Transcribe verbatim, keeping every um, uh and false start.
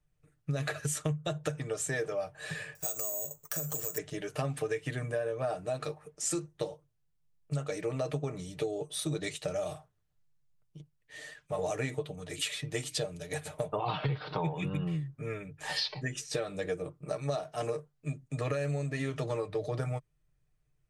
なんかそのあたりの制度は、あの、確保できる、担保できるんであれば、なんかスッと、なんかいろんなところに移動すぐできたら、まあ悪いこともでき、できちゃうんだけど、悪いことも、うん。うん、確かに。できちゃうんだけど、なまあ、あの、ドラえもんで言うとこのどこでも